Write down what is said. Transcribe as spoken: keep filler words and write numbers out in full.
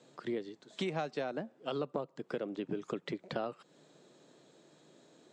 क्रिया जी की हाल चाल है? अल्लाह पाक दा करम जी, बिल्कुल ठीक ठाक।